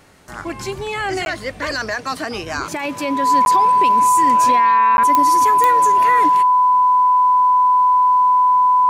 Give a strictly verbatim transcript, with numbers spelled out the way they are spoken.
我惊讶呢！是配哪边工程女啊？下一间就是葱饼世家，这个就是像这样子，你看。